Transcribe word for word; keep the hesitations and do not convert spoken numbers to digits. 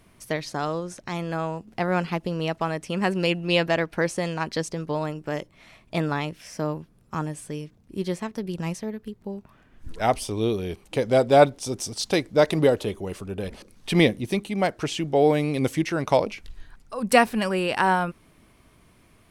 themselves. I know everyone hyping me up on the team has made me a better person, not just in bowling, but in life. So honestly, you just have to be nicer to people. Absolutely. Okay, that that's let's, let's take that can be our takeaway for today. Tamia, you think you might pursue bowling in the future in college? Oh, definitely. Um,